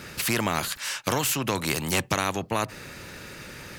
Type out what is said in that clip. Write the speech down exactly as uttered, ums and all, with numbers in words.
firmách. Rozsudok je neprávoplatný.